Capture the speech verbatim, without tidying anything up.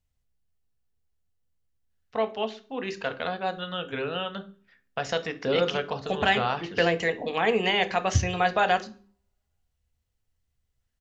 Propósito por isso, cara. O cara vai guardando a grana, vai se É atentando, vai que cortando os comprar em- pela gastos. internet online, né, acaba sendo mais barato